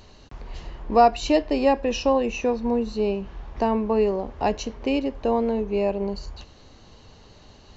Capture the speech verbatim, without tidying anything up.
вообще-то я пришел еще в музей там было а четыре тона верность